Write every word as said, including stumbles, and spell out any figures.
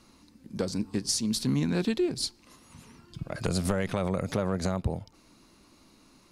Doesn't it seems to me that it is. Right, that's a very clever, clever example.